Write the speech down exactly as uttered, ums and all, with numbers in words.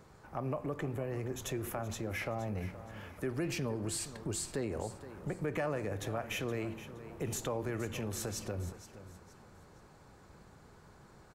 I'm not looking for anything that's too fancy or shiny. The original was, was steel. Mick McGallagher to actually install the original system.